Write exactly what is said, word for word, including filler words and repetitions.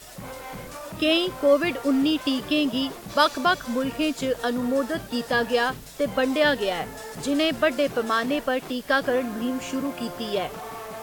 केईं कोविड उन्नी टीकें गी बक्ख बक्ख मुल्खें च अनुमोदत कीता गेआ ते बंडेआ गेआ ऐ, जि'नें बड्डे पैमाने पर टीकाकरण म्हीम शुरू कीती ऐ।